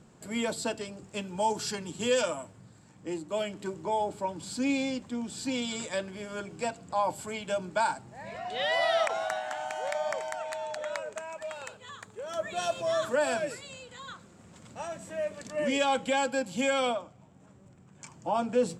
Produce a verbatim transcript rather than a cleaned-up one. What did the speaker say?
we are setting in motion here is going to go from sea to sea, and we will get our freedom back. Yeah. Friends, we are gathered here on this